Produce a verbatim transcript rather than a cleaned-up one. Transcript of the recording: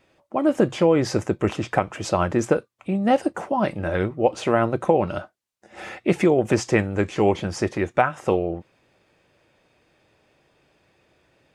One of the joys of the British countryside is that you never quite know what's around the corner. If you're visiting the Georgian city of Bath or